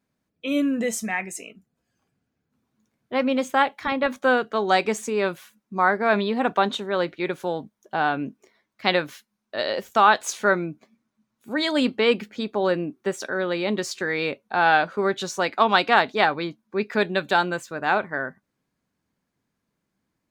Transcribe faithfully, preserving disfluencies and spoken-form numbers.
in this magazine. I mean, is that kind of the, the legacy of Margot? I mean, you had a bunch of really beautiful um, kind of uh, thoughts from really big people in this early industry uh, who were just like, oh my God, yeah, we, we couldn't have done this without her.